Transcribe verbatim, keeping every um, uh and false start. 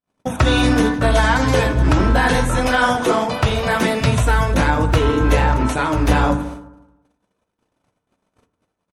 Sound out,